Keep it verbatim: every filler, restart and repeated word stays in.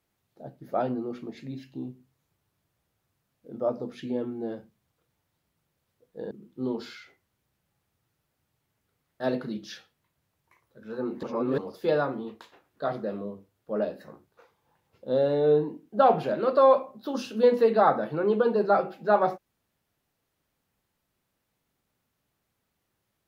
Taki fajny nóż myśliwski. Bardzo przyjemny nóż Elkridge. Także ten otwieram i każdemu polecam. Dobrze, no to cóż więcej gadać. No nie będę dla, dla Was